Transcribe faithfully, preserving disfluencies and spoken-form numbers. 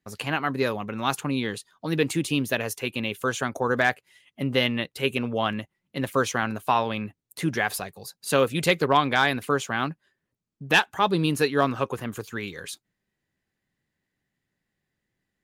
I cannot remember the other one, but in the last twenty years, only been two teams that has taken a first round quarterback and then taken one in the first round in the following two draft cycles. So if you take the wrong guy in the first round, that probably means that you're on the hook with him for three years.